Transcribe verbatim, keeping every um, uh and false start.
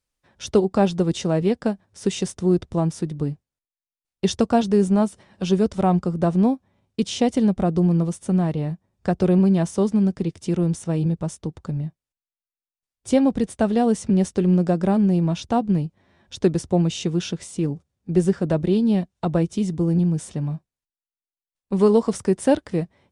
что у каждого человека существует план судьбы, и что каждый из нас живет в рамках давно и тщательно продуманного сценария, который мы неосознанно корректируем своими поступками. Тема представлялась мне столь многогранной и масштабной, что без помощи высших сил, без их одобрения обойтись было немыслимо. В Илоховской церкви